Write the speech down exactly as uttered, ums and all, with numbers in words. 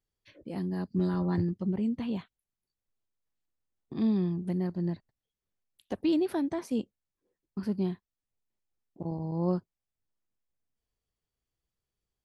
dianggap melawan pemerintah ya. Hmm, benar-benar. Tapi ini fantasi maksudnya. Oh,